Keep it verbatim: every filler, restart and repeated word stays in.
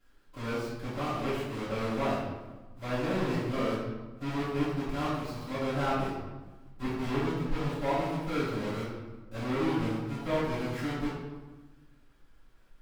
was to accomplish for their wife. By then they could, he would make the Countess's mother happy. He'd be able to put his father's affairs in order, and relieve him, he felt it and shrinked it.